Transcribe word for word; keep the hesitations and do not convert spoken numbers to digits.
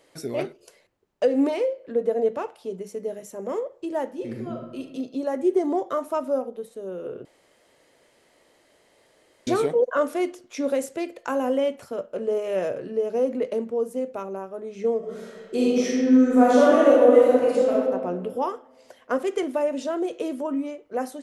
C'est ok. vrai. Euh, Mais le dernier pape, qui est décédé récemment, il a dit que, Mhm. il, il- il a dit des mots en faveur de ce. Bien sûr. Jamais, en fait, tu respectes à la lettre les, les règles imposées par la religion et tu vas jamais les remettre en question parce que tu n'as pas le droit. En fait, elle va jamais évoluer. La société